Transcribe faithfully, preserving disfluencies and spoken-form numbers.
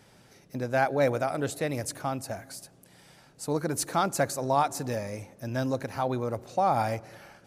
into that way without understanding its context. So look at its context a lot today, and then look at how we would apply